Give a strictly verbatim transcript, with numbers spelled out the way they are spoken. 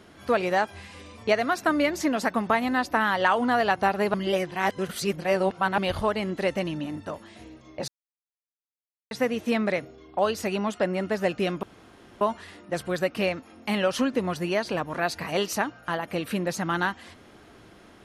actualidad. Y además también, si nos acompañan hasta la una de la tarde, van a mejor entretenimiento. Es de diciembre. Hoy seguimos pendientes del tiempo, después de que en los últimos días la borrasca Elsa, a la que el fin de semana